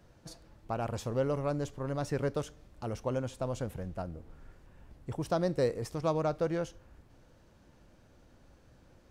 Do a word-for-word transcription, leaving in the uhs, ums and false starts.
para resolver los grandes problemas y retos a los cuales nos estamos enfrentando. Y justamente estos laboratorios